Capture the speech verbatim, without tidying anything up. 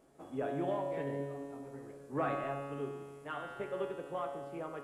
Yeah, you alternate. Right, absolutely. Now let's take a look at the clock and see how much